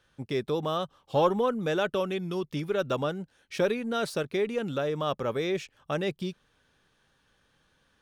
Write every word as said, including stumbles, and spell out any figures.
સંકેતોમાં hormone મેલાટોનિનનું તીવ્ર દમન, શરીરના circadian લયમાં પ્રવેશ અને કી